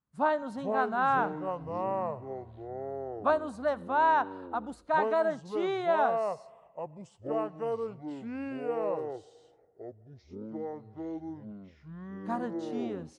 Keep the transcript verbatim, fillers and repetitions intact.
vai nos enganar, vai nos, enganar. Vai nos levar a buscar vai garantias, a buscar garantias, a buscar garantias, garantias